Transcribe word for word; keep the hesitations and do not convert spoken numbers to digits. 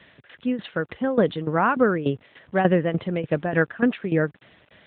excuse for pillage and robbery rather than to make a better country or